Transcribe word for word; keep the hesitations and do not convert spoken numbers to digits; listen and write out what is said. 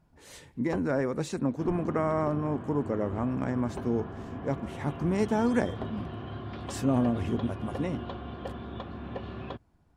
現在私たちの子供からの頃から考えますと約ひゃくメーターぐらい砂浜が広くなってますね。